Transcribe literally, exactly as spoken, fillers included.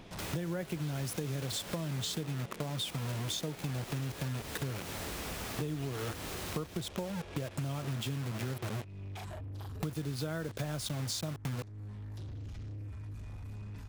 They recognized they had a sponge sitting across from them, soaking up anything it could. They were purposeful, yet not agenda-driven, with a desire to pass on something that